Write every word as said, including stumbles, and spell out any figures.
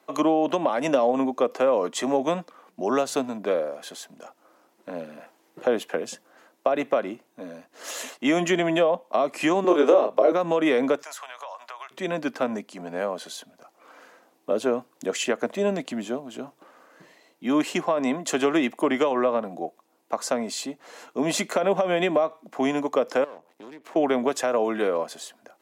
으로도 많이 나오는 것 같아요. 제목은 몰랐었는데 하셨습니다. 예, 페리스 페리스 빠리빠리. 예. 이은주님은요. 아 귀여운 노래다. 빨간 머리 앵 같은 소녀가 언덕을 뛰는 듯한 느낌이네요 하셨습니다. 맞아요. 역시 약간 뛰는 느낌이죠. 그죠? 유희화님 저절로 입꼬리가 올라가는 곡. 박상희 씨 음식하는 화면이 막 보이는 것 같아요. 요리 프로그램과 잘 어울려요 하셨습니다.